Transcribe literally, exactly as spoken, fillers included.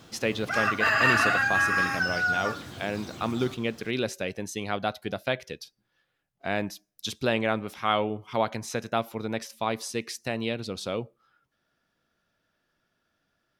stages of trying to get any sort of passive income right now, and I'm looking at real estate and seeing how that could affect it, and just playing around with how how I can set it up for the next five, six, ten years or so.